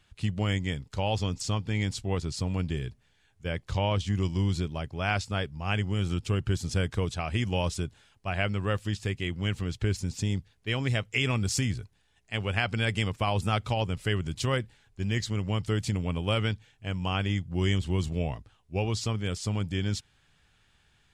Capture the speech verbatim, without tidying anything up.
Keep weighing in. Calls on something in sports that someone did that caused you to lose it, like last night, Monty Williams, the Detroit Pistons head coach, how he lost it by having the referees take a win from his Pistons team. They only have eight on the season. And what happened in that game, a foul was not called in favor of Detroit. The Knicks went one thirteen to one eleven, and Monty Williams was warm. What was something that someone did in